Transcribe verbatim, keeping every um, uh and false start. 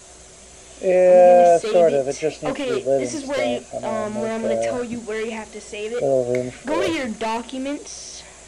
Yeah, sort of. It just needs okay, to be lit this is where you, um, where I'm going to tell you where you have to save it. Go to your documents.